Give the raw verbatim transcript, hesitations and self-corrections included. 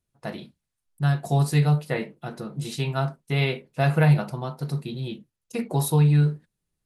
たり、な、洪水が起きたり、あと地震があって、ライフラインが止まった時に、結構そういう